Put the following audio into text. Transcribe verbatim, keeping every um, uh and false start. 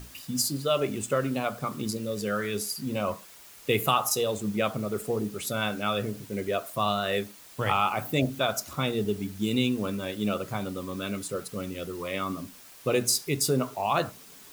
pieces of it. You're starting to have companies in those areas, you know, they thought sales would be up another forty percent. Now they think they're going to be up five. Right. Uh, I think that's kind of the beginning when the, you know, the kind of the momentum starts going the other way on them. But it's it's an odd